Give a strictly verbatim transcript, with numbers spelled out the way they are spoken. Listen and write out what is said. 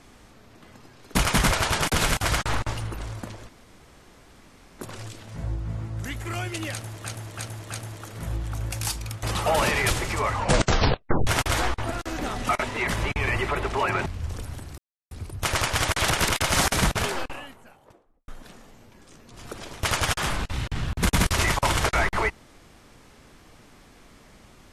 Прикрой меня! All areas secure. R C X D ready for deployment.